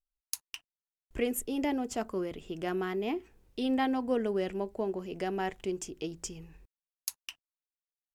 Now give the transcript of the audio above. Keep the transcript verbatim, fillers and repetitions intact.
Prince Indah nochako wer higa mane? Indah nogolo wer mokwongo higa mar twenty eighteen.